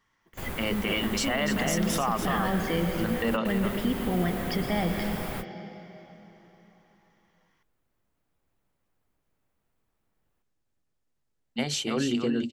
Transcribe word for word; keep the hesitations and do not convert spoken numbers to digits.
مش عارف بس صعب ايه رايك؟ ماشي قول لي كده.